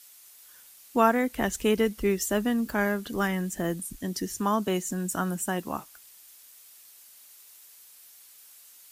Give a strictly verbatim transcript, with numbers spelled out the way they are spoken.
Water cascaded through seven carved lions' heads into small basins on the sidewalk.